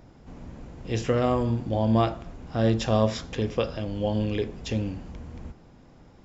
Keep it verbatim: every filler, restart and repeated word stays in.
Isadhora Mohamed Hugh Charles Clifford and Wong Lip Chin